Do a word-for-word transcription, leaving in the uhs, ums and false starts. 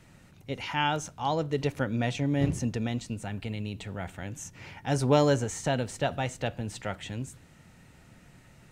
It has all of the different measurements and dimensions I'm going to need to reference, as well as a set of step-by-step instructions.